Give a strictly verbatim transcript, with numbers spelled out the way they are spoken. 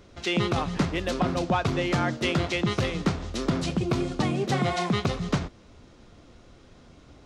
Thing, uh, you never know what they are thinking, sing. Taking you, baby.